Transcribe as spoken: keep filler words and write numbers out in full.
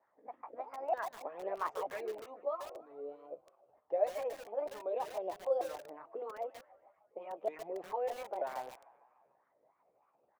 Bueno, más hay un grupo que a veces no es numeroso en los pueblos, en los clubes, pero que es muy fuerte para